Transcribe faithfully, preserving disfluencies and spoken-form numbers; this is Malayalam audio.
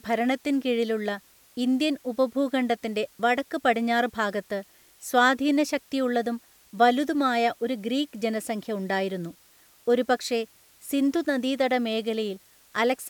ഭരണത്തിൻകീഴിലുള്ള ഇന്ത്യൻ ഉപഭൂഖണ്ഡത്തിന്റെ വടക്ക് പടിഞ്ഞാറ് ഭാഗത്ത് സ്വാധീനശക്തിയുള്ളതും വലുതുമായ ഒരു ഗ്രീക്ക് ജനസംഖ്യ ഉണ്ടായിരുന്നു, ഒരുപക്ഷേ സിന്ധുനദീതട മേഖലയിൽ അലക്സാ